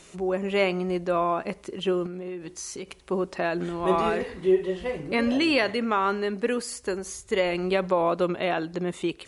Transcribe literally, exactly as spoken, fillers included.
På en regnig dag, ett rum med utsikt på Hotell Noir. Men du, du, det regnar. En ledig man, en brusten sträng. Jag bad om eld men fick